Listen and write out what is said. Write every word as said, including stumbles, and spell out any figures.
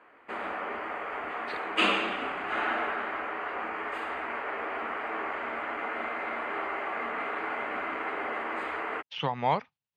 Su amor